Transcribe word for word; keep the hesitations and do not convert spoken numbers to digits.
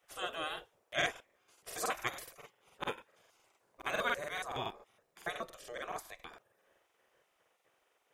예? 만렙을 대비해서 캐릭터도 준비해놨으니까